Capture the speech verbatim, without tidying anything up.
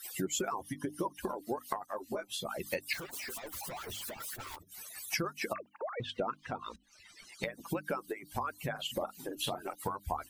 yourself. You could go to our, our website at church of christ dot com, church of christ dot com, and click on the podcast button and sign up for our podcast.